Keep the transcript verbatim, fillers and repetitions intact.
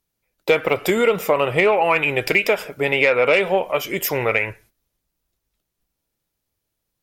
Temperatueren fan in heel ein yn 'e tritich binne earder regel as útsûndering.